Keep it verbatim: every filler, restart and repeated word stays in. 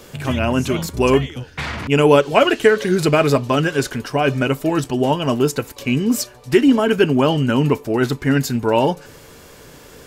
Kong Island to explode. You know what? Why would a character who's about as abundant as contrived metaphors belong on a list of kings? Diddy might have been well known before his appearance in Brawl.